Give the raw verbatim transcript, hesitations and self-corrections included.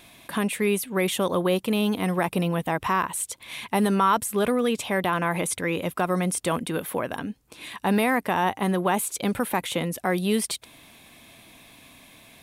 country's racial awakening and reckoning with our past. And the mobs literally tear down our history if governments don't do it for them. America and the West's imperfections are used